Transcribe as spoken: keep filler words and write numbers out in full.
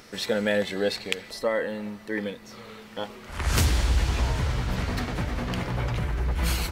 We're just gonna manage the risk here. Start in three minutes. Okay.